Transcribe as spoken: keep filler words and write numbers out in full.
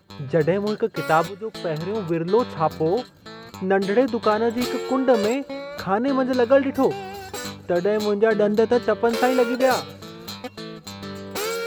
जॾहिं मूं हिक किताब जो पहिरियों विरलो छापो नंढिड़े दुकान जी हिक कुंड में ख़ाने मंझि लॻलु ॾिठो, तॾहिं मुंहिंजा ॾंद त चपनि सां ई लॻी विया।